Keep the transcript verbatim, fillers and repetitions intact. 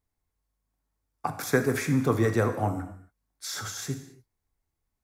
A především to věděl on. Co si